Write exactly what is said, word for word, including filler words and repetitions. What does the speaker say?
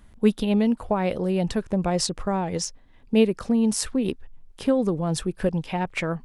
We came in quietly and took them by surprise, made a clean sweep, killed the ones we couldn't capture.